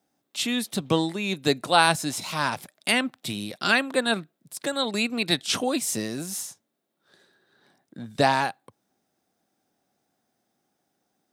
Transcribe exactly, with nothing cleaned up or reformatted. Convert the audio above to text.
choose to believe the glass is half empty, I'm gonna it's gonna lead me to choices that